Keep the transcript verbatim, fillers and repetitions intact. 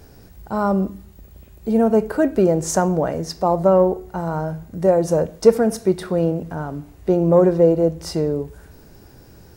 Um, you know, they could be in some ways, although uh, there's a difference between um, being motivated to